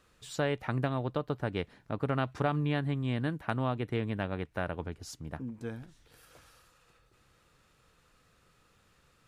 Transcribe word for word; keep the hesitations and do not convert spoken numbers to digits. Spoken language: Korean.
수사에 당당하고 떳떳하게 그러나 불합리한 행위에는 단호하게 대응해 나가겠다라고 밝혔습니다. 네.